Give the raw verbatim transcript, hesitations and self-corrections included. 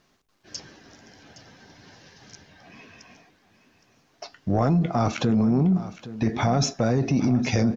One afternoon they passed by the encampment.